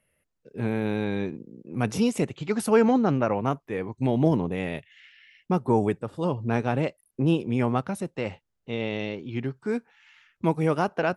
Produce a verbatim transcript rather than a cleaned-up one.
うーん、まあ、人生って結局そういうもんなんだろうなって僕も思うので、まあ、go with the flow、流れに身を任せて、えー、ゆるく目標があったらあっ